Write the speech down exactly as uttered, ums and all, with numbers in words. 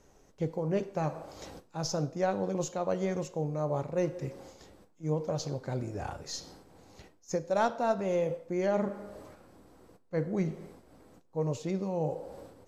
que conecta a Santiago de los Caballeros con Navarrete y otras localidades. Se trata de Pierre Peguy, conocido